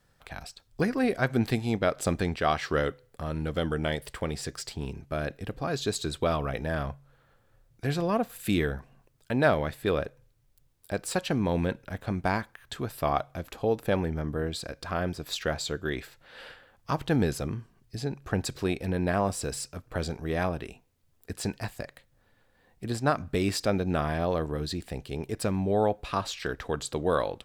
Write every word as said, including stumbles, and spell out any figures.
Cast. Lately, I've been thinking about something Josh wrote on November ninth, twenty sixteen, but it applies just as well right now. There's a lot of fear. I know, I feel it. At such a moment, I come back to a thought I've told family members at times of stress or grief. Optimism isn't principally an analysis of present reality. It's an ethic. It is not based on denial or rosy thinking. It's a moral posture towards the world,